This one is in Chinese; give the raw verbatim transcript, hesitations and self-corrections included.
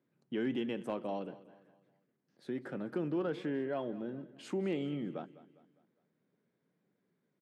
有一点点糟糕的，所以可能更多的是让我们书面英语吧。